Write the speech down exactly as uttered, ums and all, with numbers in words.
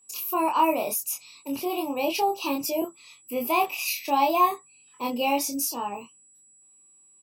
for artists, including Rachel Cantu, Vivek Shraya, and Garrison Starr.